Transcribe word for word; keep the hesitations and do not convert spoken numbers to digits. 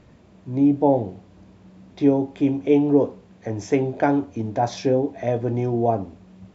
Nibong, Teo Kim Eng Road and Sengkang Industrial Avenue one